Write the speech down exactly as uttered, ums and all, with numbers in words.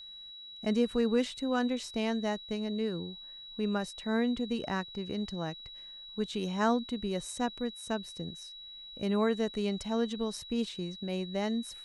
And if we wish to understand that thing anew, we must turn to the active intellect, which he held to be a separate substance, in order that the intelligible species may thenceforth